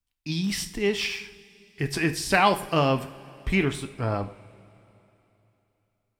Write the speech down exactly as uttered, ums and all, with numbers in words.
east-ish. It's it's south of Peters, uh,